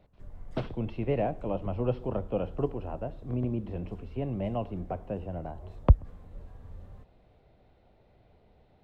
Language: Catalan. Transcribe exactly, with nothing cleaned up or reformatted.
Es considera que les mesures correctores proposades minimitzen suficientment els impactes generats.